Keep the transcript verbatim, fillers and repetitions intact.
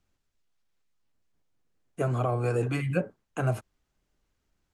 يا نهار ابيض البيلي ده انا